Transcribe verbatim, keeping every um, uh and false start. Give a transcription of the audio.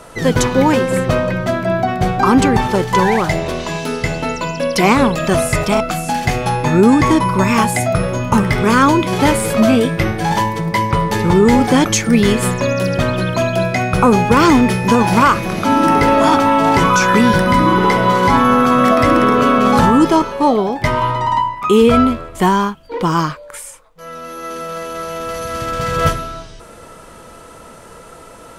The toys. Under the door. Down the steps. Through the grass. Around the snake. Through the trees. Around the rock. Up the tree. Through the hole. In the box.